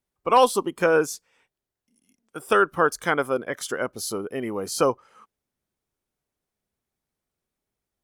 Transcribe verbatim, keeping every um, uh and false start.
but also because the third part's kind of an extra episode anyway. So